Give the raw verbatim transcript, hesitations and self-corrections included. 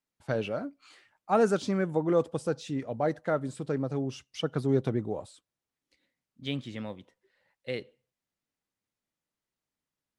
aferze, ale zacznijmy w ogóle od postaci Obajtka, więc tutaj Mateusz przekazuje tobie głos. Dzięki, Ziemowit.